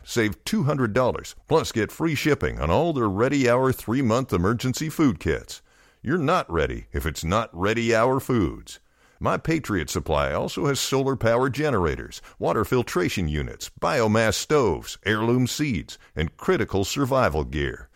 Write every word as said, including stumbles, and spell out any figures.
Save two hundred dollars, plus get free shipping on all their Ready Hour three-month emergency food kits. You're not ready if it's not Ready Hour Foods. My Patriot Supply also has solar-powered generators, water filtration units, biomass stoves, heirloom seeds, and critical survival gear.